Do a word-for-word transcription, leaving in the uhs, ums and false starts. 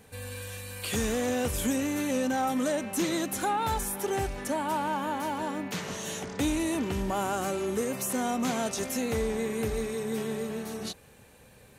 Catherine amlet dit hastretan Ima lipsa magitish